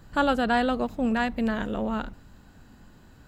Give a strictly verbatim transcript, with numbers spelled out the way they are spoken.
ถ้าเราจะได้เราก็คงได้ไปนานแล้วอะ